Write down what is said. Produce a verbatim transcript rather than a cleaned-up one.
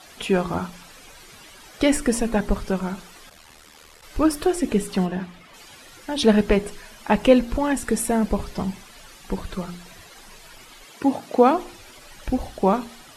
tu auras? Qu'est-ce que ça t'apportera? Pose-toi ces questions-là. Je le répète, à quel point est-ce que c'est important pour toi? Pourquoi, pourquoi